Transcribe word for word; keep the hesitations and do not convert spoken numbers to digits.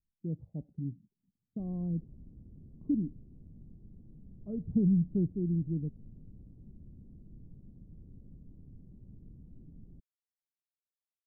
Jeff Hopkins sighed, couldn't open proceedings with it.